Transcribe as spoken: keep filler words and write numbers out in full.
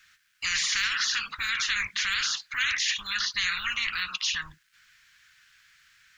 A self-supporting truss bridge was the only option.